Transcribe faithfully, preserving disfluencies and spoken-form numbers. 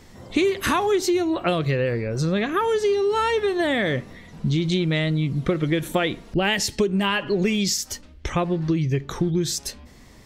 He, how is he alive? Okay, there he goes. I was like, how is he alive in there? G G, man. You put up a good fight. Last but not least, probably the coolest